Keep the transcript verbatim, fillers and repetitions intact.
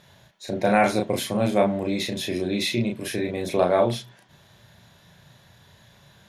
Centenars de persones van morir sense judici ni procediments legals.